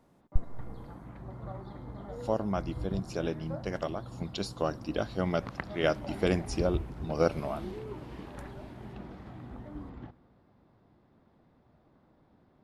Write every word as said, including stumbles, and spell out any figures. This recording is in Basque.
Forma diferentzialen integralak funtsezkoak dira geometria diferentzial modernoan.